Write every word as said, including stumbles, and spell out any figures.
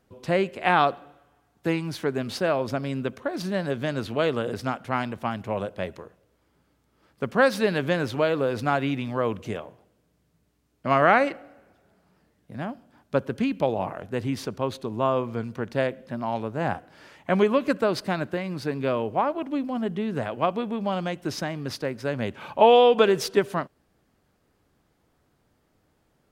take out things for themselves. I mean, the president of Venezuela is not trying to find toilet paper. The president of Venezuela is not eating roadkill. Am I right? You know? But the people are, that he's supposed to love and protect and all of that. And we look at those kind of things and go, why would we want to do that? Why would we want to make the same mistakes they made? Oh, but it's different.